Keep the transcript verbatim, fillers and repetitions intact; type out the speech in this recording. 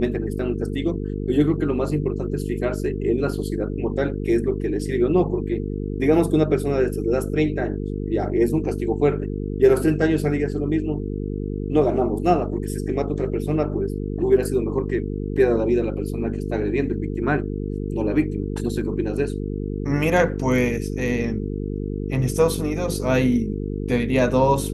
necesitan un castigo, pero yo creo que lo más importante es fijarse en la sociedad como tal, qué es lo que le sirve o no, porque digamos que una persona de estas le das treinta años, ya es un castigo fuerte, y a los treinta años sale y hace lo mismo, no ganamos nada, porque si es que mata a otra persona, pues hubiera sido mejor que pierda la vida la persona que está agrediendo, el victimario, no la víctima. No sé qué opinas de eso. Mira, pues eh, en Estados Unidos hay, te diría, dos